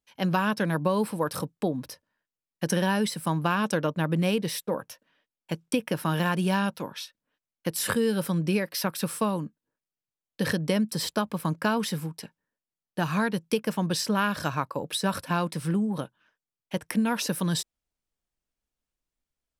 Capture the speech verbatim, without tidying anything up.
en water naar boven wordt gepompt. Het ruisen van water dat naar beneden stort. Het tikken van radiators. Het scheuren van Dirk's saxofoon. De gedempte stappen van kousenvoeten. De harde tikken van beslagen hakken op zacht houten vloeren. Het knarsen van een